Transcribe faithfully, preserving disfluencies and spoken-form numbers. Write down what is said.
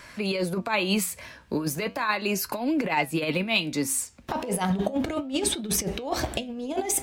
do país. Os detalhes com Graziele Mendes. Apesar do compromisso do setor, em Minas